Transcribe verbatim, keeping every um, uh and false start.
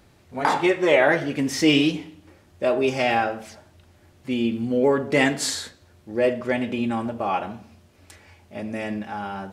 Once you get there, you can see that we have the more dense red grenadine on the bottom, and then uh,